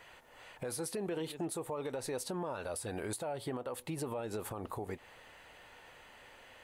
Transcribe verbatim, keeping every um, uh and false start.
Es ist den Berichten zufolge das erste Mal, dass in Österreich jemand auf diese Weise von Covid